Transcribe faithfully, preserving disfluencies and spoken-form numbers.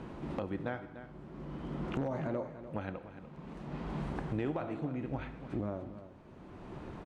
ở Việt Nam, ngoài Hà Nội. Ngoài Hà Nội. Nếu bạn ấy không đi nước ngoài, vâng.